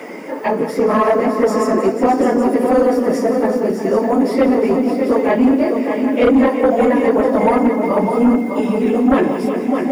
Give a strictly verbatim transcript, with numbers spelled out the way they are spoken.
Aproximadamente sesenta y cuatro nueve fuegos de terceras vencido municiones de distinto calibre en las comunas de Puerto Montt, Mauquín y Los Molles.